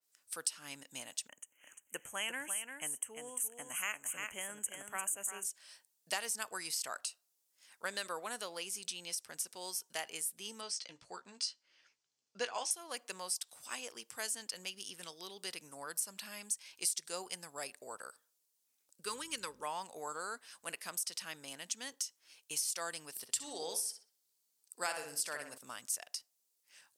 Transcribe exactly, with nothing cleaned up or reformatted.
for time management. The planners, the planners and, the tools, and the tools and the hacks and the, and the pins and the, and the processes, and the that is not where you start. Remember, one of the Lazy Genius principles that is the most important, but also like the most quietly present and maybe even a little bit ignored sometimes, is to go in the right order. Going in the wrong order when it comes to time management is starting with the tools rather than starting with the mindset.